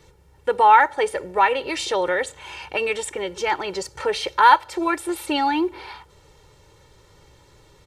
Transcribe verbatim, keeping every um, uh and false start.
the bar, place it right at your shoulders, and you're just going to gently just push up towards the ceiling.